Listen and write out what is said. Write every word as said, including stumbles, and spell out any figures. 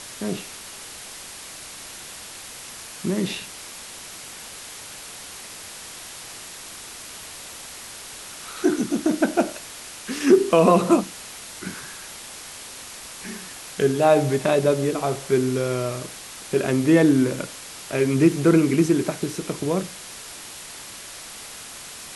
ماشي ماشي. اه اللاعب بتاعي ده بيلعب في ال في الأندية ال- أندية الدوري الإنجليزي اللي تحت الستة كبار.